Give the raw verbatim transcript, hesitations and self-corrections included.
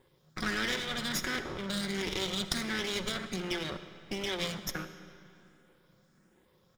Kolore gordazka bere egiten ari da pinua, pinu beltza.